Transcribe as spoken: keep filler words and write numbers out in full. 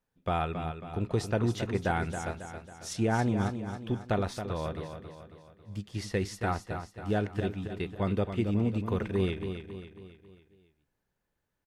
palmo, con questa luce che danza, si anima tutta la storia di chi sei stata, di altre vite, quando a piedi nudi correvi.